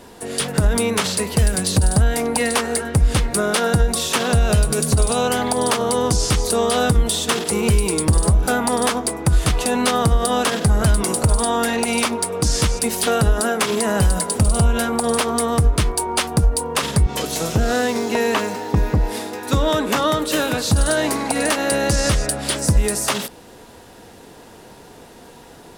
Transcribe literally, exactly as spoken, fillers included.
همین شکر قشنگه من شب تارم و تو هم شدی ما همو کنار هم کاملیم میفهمی احوالمو با تو رنگه دنیام چه قشنگه سیاسی